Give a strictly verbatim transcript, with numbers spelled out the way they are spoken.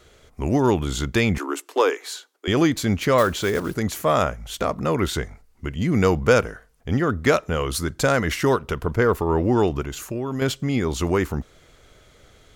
The world is a dangerous place. The elites in charge say everything's fine, stop noticing. But you know better. And your gut knows that time is short to prepare for a world that is four missed meals away from